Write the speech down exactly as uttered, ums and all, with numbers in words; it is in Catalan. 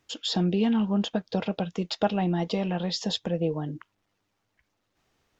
s'envien alguns vectors repartits per la imatge i la resta es prediuen.